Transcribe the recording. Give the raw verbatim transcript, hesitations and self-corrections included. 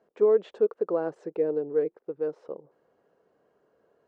George took the glass again and raked the vessel.